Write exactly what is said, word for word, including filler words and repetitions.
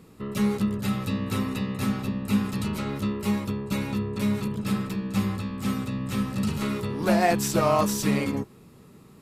Let's all sing.